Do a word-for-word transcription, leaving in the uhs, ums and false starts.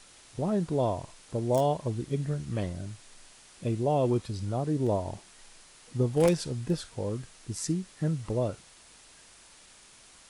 Blind law, the law of the ignorant man, a law which is not a law, the voice of discord, deceit, and blood.